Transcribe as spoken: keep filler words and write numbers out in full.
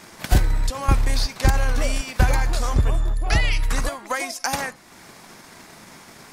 Told my bitch she gotta leave, I got company. Did the race, I had